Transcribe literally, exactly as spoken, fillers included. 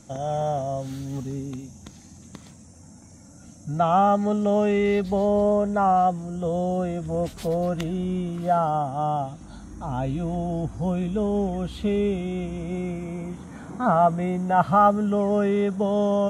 আমৃত। নাম লইব নাম লইব করিয়া আয়ু হইল শেষ। আমি নাম লইব